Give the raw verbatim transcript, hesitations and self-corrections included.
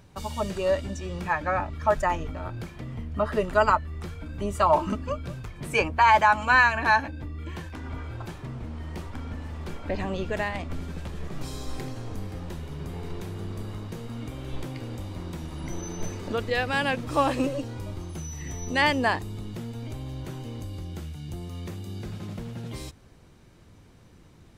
เพราะคนเยอะจริงๆค่ะก็เข้าใจก็เมื่อคืนก็หลับตีสองเสียงแต่ดังมากนะคะไปทางนี้ก็ได้รถเยอะมากนะทุกคนแน่นอะ